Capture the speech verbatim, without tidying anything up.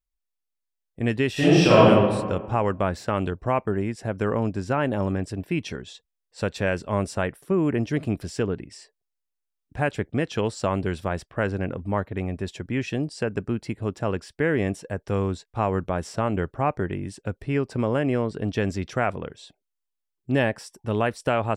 In addition, show notes, the Powered by Sonder properties have their own design elements and features, such as on-site food and drinking facilities. Patrick Mitchell, Sonder's Vice President of Marketing and Distribution, said the boutique hotel experience at those Powered by Sonder properties appealed to millennials and Gen Z travelers. Next, the lifestyle